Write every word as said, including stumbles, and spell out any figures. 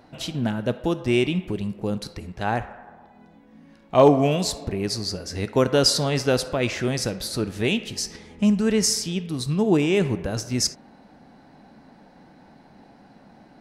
que nada poderem por enquanto tentar. Alguns, presos às recordações das paixões absorventes, endurecidos no erro das desculpas,